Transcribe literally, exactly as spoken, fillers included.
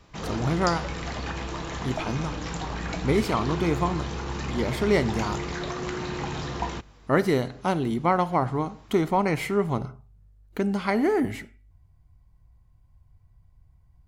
怎么回事啊？一盘道，没想到对方呢也是练家的，而且按里边的话说，对方这师傅呢跟他还认识。